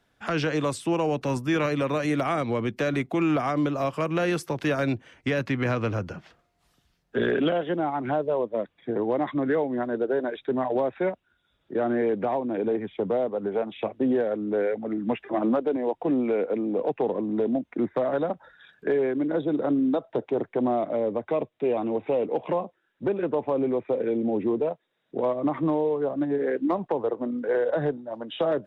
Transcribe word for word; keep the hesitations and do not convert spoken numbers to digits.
حاجة إلى الصورة وتصديرها إلى الرأي العام، وبالتالي كل عامل آخر لا يستطيع أن يأتي بهذا الهدف. لا غنى عن هذا وذاك، ونحن اليوم يعني لدينا اجتماع واسع يعني دعونا إليه الشباب، اللجان الشعبية، المجتمع المدني، وكل الأطر الفاعلة من أجل أن نبتكر كما ذكرت يعني وسائل أخرى بالإضافة للوسائل الموجودة. ونحن يعني ننتظر من أهلنا من شعب